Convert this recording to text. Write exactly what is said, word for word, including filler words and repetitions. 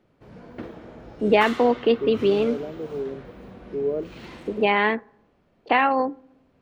Ya, pues que estés Listo, bien. hablando, pues, igual. Ya, chao.